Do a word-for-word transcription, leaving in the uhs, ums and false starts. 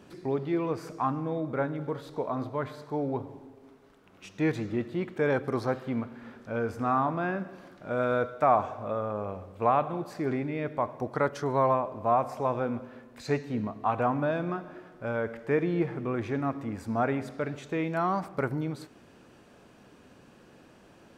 Plodil s Annou Braniborsko-Ansbašskou čtyři děti, které prozatím známe. Ta vládnoucí linie pak pokračovala Václavem třetím Adamem, který byl ženatý s Marí z Pernštejna v prvním